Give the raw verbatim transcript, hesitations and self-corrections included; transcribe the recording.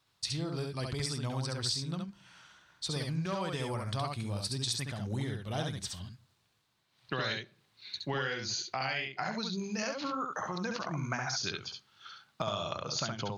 here, like basically no one's ever seen them. So they have no idea what I'm talking about. So they just think I'm weird, but I think it's fun. Right. Whereas I, I was never, I was never a massive uh, Seinfeld